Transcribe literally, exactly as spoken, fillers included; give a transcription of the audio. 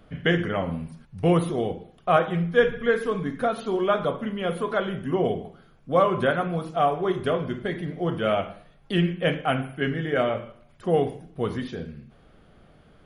backgrounds. Boso are in third place on the Castle Lager Premier Soccer League log, while Dynamos are way down the pecking order in an unfamiliar twelfth position.